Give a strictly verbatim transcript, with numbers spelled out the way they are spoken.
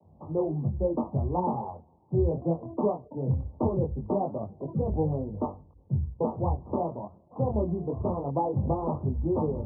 No mistakes allowed. Here's the instructions. Pull it together. The simple ain't it, but quite clever. Some of you been trying to write rhymes for years.